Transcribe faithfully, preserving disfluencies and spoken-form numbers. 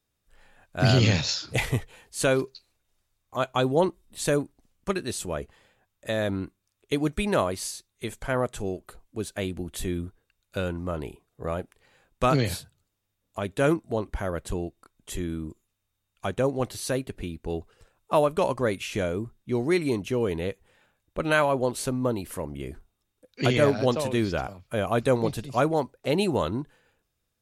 Um, yes. So I, I want, so put it this way. Um, it would be nice if Paratalk was able to earn money, right? But oh, yeah. I don't want Paratalk to, I don't want to say to people, oh, I've got a great show, you're really enjoying it, but now I want some money from you. I yeah, don't want to do that. Tough. I don't want to, I want anyone